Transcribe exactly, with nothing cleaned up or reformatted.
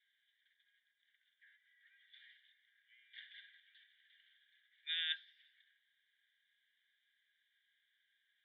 Was?